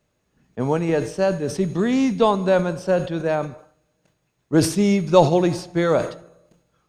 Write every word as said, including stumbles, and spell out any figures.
And when he had said this, he breathed on them and said to them, "Receive the Holy Spirit.